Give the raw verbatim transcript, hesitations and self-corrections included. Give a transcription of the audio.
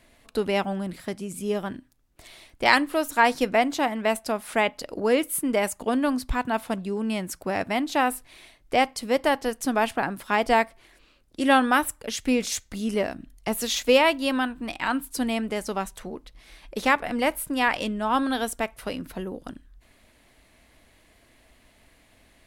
Kryptowährungen kritisieren. Der einflussreiche Venture-Investor Fred Wilson, der ist Gründungspartner von Union Square Ventures, der twitterte zum Beispiel am Freitag: Elon Musk spielt Spiele. Es ist schwer, jemanden ernst zu nehmen, der sowas tut. Ich habe im letzten Jahr enormen Respekt vor ihm verloren.